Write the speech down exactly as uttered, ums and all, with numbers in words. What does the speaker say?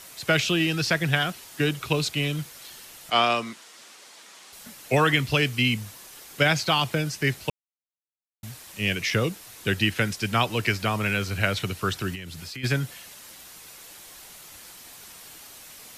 especially in the second half. Good, close game. Um, Oregon played the best offense they've played, and it showed. Their defense did not look as dominant as it has for the first three games of the season.